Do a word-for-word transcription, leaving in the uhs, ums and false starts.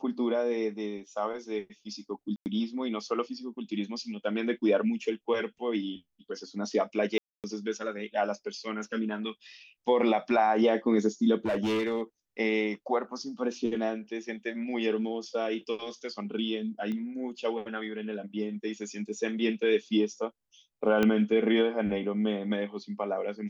cultura de, de, ¿sabes?, de fisicoculturismo, y no solo fisicoculturismo, sino también de cuidar mucho el cuerpo, y, y pues es una ciudad playera, entonces ves a, la, a las personas caminando por la playa con ese estilo playero, eh, cuerpos impresionantes, gente muy hermosa, y todos te sonríen, hay mucha buena vibra en el ambiente, y se siente ese ambiente de fiesta. Realmente Río de Janeiro me, me dejó sin palabras en